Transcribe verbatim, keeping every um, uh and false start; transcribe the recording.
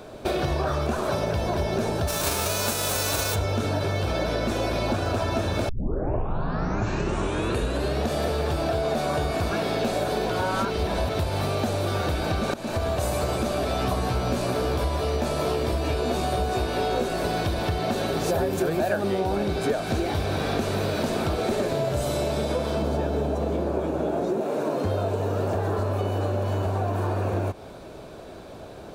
It's a better game. Yeah. Yeah.